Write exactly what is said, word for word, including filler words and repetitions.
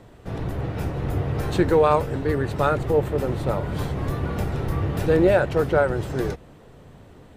to go out and be responsible for themselves, then yeah, truck driving is for you.